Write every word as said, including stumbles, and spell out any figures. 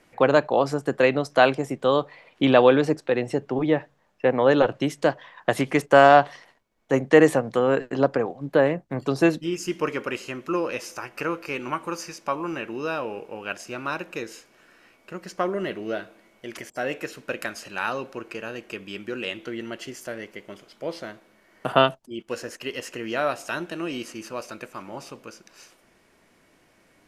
recuerda cosas, te trae nostalgias y todo, y la vuelves experiencia tuya, o sea, no del artista. Así que está, está interesante es la pregunta, ¿eh? Entonces, Sí, sí, porque por ejemplo está, creo que, no me acuerdo si es Pablo Neruda o, o García Márquez, creo que es Pablo Neruda, el que está de que súper cancelado porque era de que bien violento, bien machista, de que con su esposa. ajá, Y pues escri- escribía bastante, ¿no? Y se hizo bastante famoso, pues